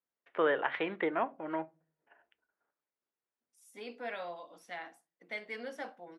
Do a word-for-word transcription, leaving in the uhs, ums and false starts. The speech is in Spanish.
Esto de la gente, ¿no? ¿O no? Sí, pero, o sea, te entiendo ese punto.